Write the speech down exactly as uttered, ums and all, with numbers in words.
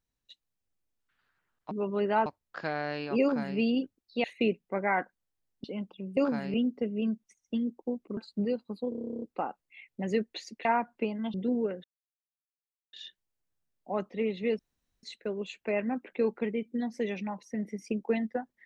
A probabilidade, Ok, ok, eu vi que é prefiro pagar entre eu ok. vinte a vinte e cinco por cento de resultado, mas eu esperar apenas duas ou três vezes pelo esperma, porque eu acredito que não seja os novecentos e cinquenta